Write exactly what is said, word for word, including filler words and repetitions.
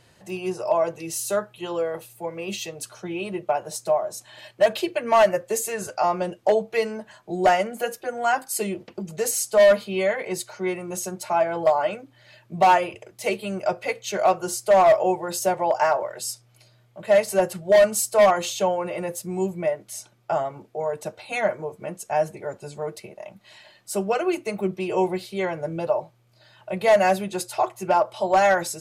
These are the circular formations created by the stars. Now keep in mind that this is um, an open lens that's been left, so you, this star here is creating this entire line by taking a picture of the star over several hours. Okay, so that's one star shown in its movement, um, or its apparent movements as the Earth is rotating. So what do we think would be over here in the middle? Again, as we just talked about, Polaris is